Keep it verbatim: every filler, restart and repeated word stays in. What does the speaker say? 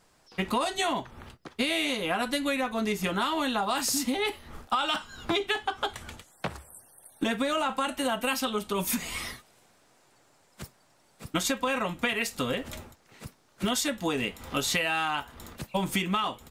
¿Qué coño? ¡Eh! Ahora tengo aire acondicionado en la base. ¡Hala! ¡Mira! Le pego la parte de atrás a los trofeos. No se puede romper esto, ¿eh? No se puede. O sea, confirmado.